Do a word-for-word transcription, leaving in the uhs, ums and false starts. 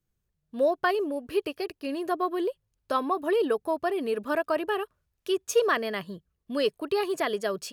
ମୋ ପାଇଁ movie ticket କିଣିଦବ ବୋଲି ତମ ଭଳି ଲୋକ ଉପରେ ନିର୍ଭର କରିବାର କିଛି ମାନେ ନାହିଁ, ମୁଁ ଏକୁଟିଆ ହିଁ ଚାଲିଯାଉଛି ।